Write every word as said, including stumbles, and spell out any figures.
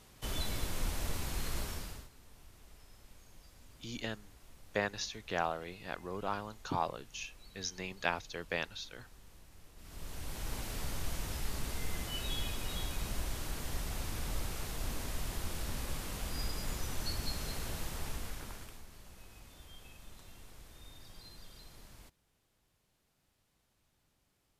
E M Bannister Gallery at Rhode Island College is named after Bannister.